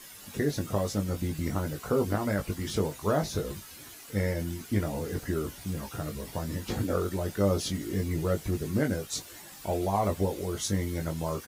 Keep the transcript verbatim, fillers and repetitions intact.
Kaysen caused them to be behind the curve. Now they have to be so aggressive. And, you know, if you're, you know, kind of a financial nerd like us you, and you read through the minutes, a lot of what we're seeing in the market